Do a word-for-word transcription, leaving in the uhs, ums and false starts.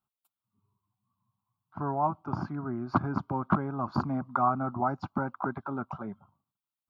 Throughout the series, his portrayal of Snape garnered widespread critical acclaim.